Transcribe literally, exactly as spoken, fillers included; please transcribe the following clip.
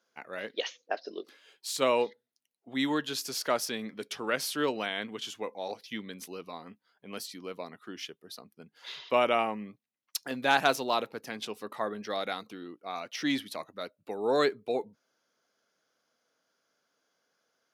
right? Yes, absolutely. So we were just discussing the terrestrial land, which is what all humans live on, unless you live on a cruise ship or something. But um, and that has a lot of potential for carbon drawdown through uh, trees. We talk about boreal, bo-